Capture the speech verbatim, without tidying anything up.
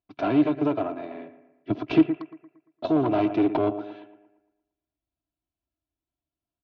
大学だからね、やっぱ結構泣いてる子